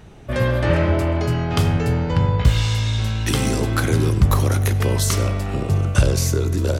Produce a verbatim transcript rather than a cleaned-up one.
Io credo ancora che possa essere diverso.